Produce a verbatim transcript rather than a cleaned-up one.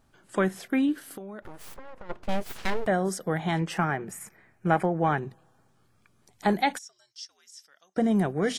For three, four, or five handbells or hand chimes, level one. An excellent choice for opening a worship